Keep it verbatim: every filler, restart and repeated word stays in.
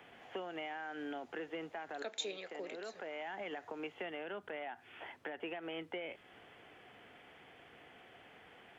hanno presentato alla Копчение Commissione курицы. Europea e la Commissione Europea praticamente